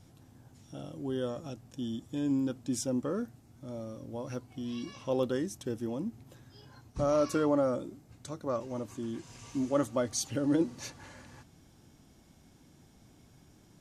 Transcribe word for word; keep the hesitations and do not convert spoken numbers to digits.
Uh, we are at the end of December. Uh, well, happy holidays to everyone. Uh, today I want to talk about one of the one of my experiments.